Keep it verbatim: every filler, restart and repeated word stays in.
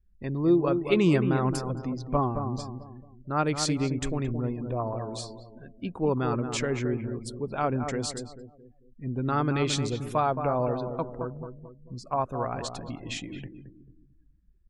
in lieu of any amount of these bonds, not exceeding twenty million dollars, an equal amount of Treasury notes without interest, in denominations of five dollars and upward, was authorized to be issued.